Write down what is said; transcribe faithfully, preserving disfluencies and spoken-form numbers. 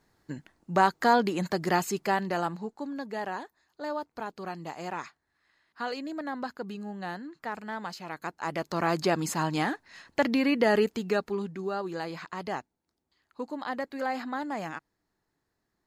bakal diintegrasikan dalam hukum negara lewat peraturan daerah. Hal ini menambah kebingungan karena masyarakat adat Toraja misalnya terdiri dari tiga puluh dua wilayah adat. Hukum adat wilayah mana yang